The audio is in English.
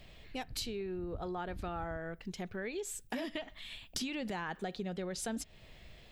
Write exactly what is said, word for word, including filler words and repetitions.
yep. to a lot of our contemporaries. Yep. Due to that, like, you know, there were some